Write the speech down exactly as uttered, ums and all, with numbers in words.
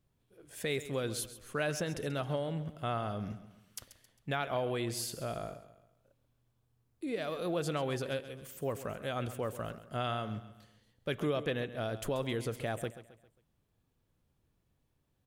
faith was present in the home. Um, not always, uh, yeah, it wasn't always a forefront on the forefront. Um, but grew up in it. Uh, Twelve years of Catholic